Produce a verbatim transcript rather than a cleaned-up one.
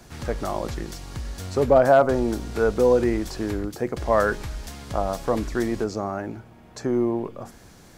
technologies. So by having the ability to take apart uh, from three D design to a